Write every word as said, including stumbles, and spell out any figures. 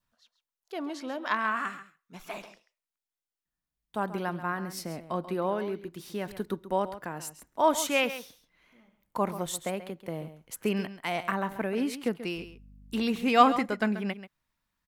Και εμείς λέμε «Α, με θέλει». Το αντιλαμβάνεσαι ότι όλη η επιτυχία αυτού του podcast, όσοι έχει, κορδοστέκεται στην ε, αλαφροίσκητη ηλιθιότητα των γυναικών.